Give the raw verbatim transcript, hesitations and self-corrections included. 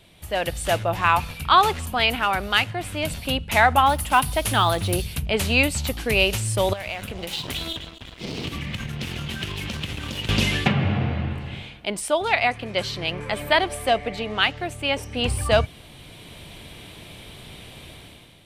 episode of SopoHow, I'll explain how our micro C S P parabolic trough technology is used to create solar air conditioning. In solar air conditioning, a set of Sopogy micro C S P soap